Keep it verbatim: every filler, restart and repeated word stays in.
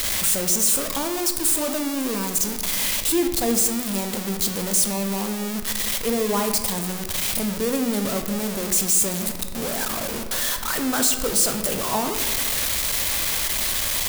faces, for almost before the moon rising, he had placed in the hand of each of them a small volume in a white cover, and bidding them open their books, he said, "Well, I must put something on."